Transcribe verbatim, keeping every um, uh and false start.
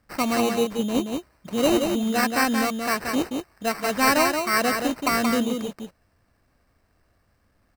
समयदेखि नै धेरै ढुङ्गाका नक्कासी र हजारौं भारतीय पाण्डुलिपि